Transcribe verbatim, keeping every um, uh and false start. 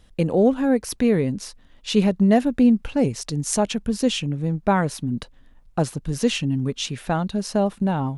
In all her experience, she had never been placed in such a position of embarrassment as the position in which she found herself now.